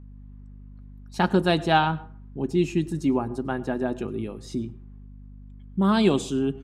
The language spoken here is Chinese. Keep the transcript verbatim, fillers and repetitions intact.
下课在家，我继续自己玩这扮家家酒的游戏。妈有时